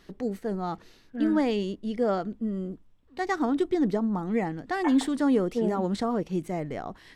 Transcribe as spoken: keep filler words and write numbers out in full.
部分哦，因为一个嗯。大家好像就变得比较茫然了。当然您书中有提到，我们稍后也可以再聊，